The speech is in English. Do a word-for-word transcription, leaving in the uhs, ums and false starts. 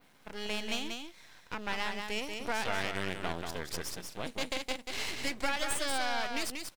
Lene Amarante. Sorry, I don't acknowledge their existence. What? They brought us a news